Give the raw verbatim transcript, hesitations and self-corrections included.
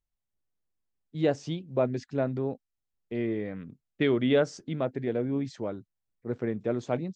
Y así van mezclando em, teorías y material audiovisual referente a los aliens